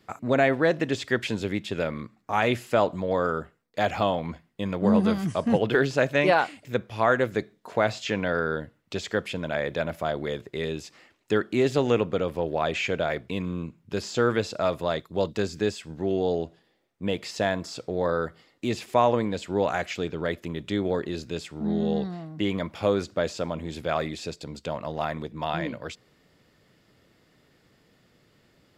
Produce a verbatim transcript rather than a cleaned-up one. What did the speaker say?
when I read the descriptions of each of them, I felt more at home in the world mm-hmm. of upholders, I think. Yeah. The part of the questioner description that I identify with is there is a little bit of a why should I in the service of like, well, does this rule make sense, or is following this rule actually the right thing to do, or is this rule mm. being imposed by someone whose value systems don't align with mine? Mm. Or